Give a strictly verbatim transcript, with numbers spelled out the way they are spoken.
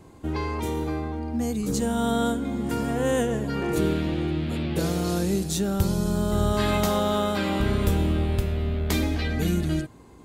मेरी जान है बताए जान।